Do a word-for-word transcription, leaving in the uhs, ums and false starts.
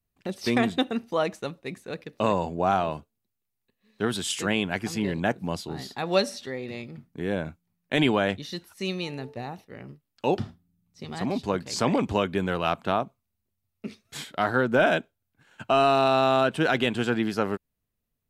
I'm Things... trying to unplug something so I could. Oh wow, there was a strain. I could I'm see good. Your neck muscles. Fine. I was straining. Yeah. Anyway, you should see me in the bathroom. Oh, see my someone plugged. Okay, someone great. plugged in their laptop. I heard that. Uh, tw- again, Twitch dot T V slash